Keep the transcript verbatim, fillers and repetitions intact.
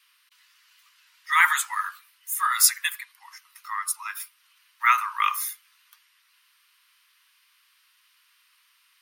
Drivers were, for a significant portion of the car's life, rather rough.